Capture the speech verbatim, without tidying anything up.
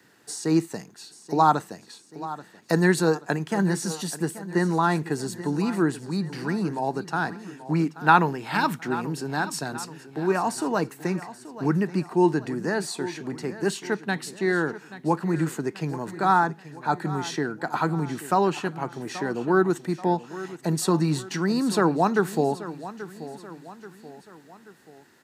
say things, a lot of things. A lot of things. And there's a, and again, this is just this thin line, because as believers, we dream all the time. We not only have dreams in that sense, but we also like think, wouldn't it be cool to do this? Or should we take this trip next year? Or what can we do for the kingdom of God? How can we share, how can we do fellowship? How can we share the word with people? And so these dreams are wonderful.